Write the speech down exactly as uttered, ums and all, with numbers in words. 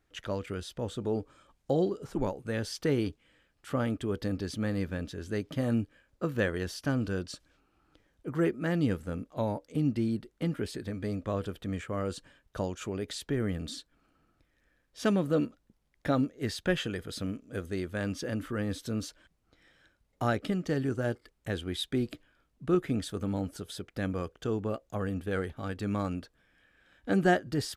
culture as possible all throughout their stay, trying to attend as many events as they can of various standards. A great many of them are indeed interested in being part of Timisoara's cultural experience. Some of them come especially for some of the events, and for instance, I can tell you that, as we speak, bookings for the months of September-October are in very high demand, and that despite